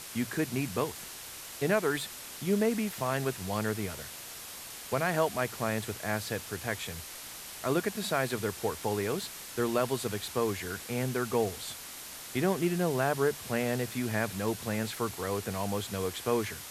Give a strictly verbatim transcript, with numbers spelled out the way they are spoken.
you could need both. In others, you may be fine with one or the other. When I help my clients with asset protection, I look at the size of their portfolios, their levels of exposure, and their goals. You don't need an elaborate plan if you have no plans for growth and almost no exposure.